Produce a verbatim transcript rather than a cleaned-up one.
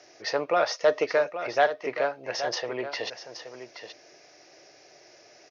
Exemple, estètica, didàctica, de sensibilització.